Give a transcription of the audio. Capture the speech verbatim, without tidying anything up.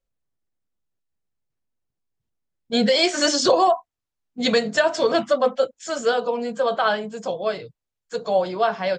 你的意思是说，你们家除了这么的四十二公斤这么大的一只宠物这狗以外，还有